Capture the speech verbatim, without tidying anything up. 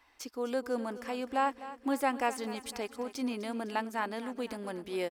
मानसिखौ लोगो मोनखायोब्ला मोजां गाज्रिनि फिथायखौ दिनैनो मोनलांजानो लुबैदोंमोन बियो